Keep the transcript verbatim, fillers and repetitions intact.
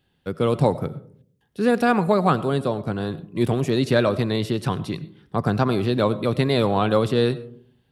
呃 girl talk， 就是他们会换很多那种可能女同学一起来聊天的一些场景，然后可能他们有些聊聊天内容啊，聊一些